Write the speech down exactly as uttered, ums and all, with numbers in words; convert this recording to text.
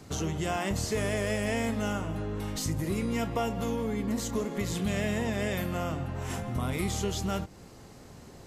Ζω για εσένα, συντρίμια παντού είναι σκορπισμένα, μα ίσως να